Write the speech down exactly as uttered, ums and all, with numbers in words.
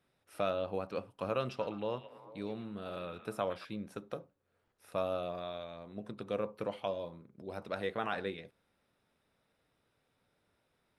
فهو هتبقى في القاهرة إن شاء الله يوم آه، تسعة وعشرين ستة. فممكن تجرب تروحها، وهتبقى هي كمان عائلية.